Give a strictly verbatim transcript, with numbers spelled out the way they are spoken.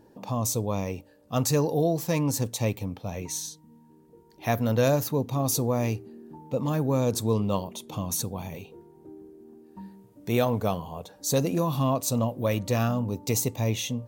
pass away until all things have taken place. Heaven and earth will pass away, but my words will not pass away. Be on guard so that your hearts are not weighed down with dissipation